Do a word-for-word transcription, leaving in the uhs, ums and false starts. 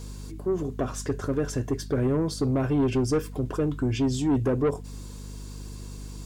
découvre parce qu'à travers cette expérience, Marie et Joseph comprennent que Jésus est d'abord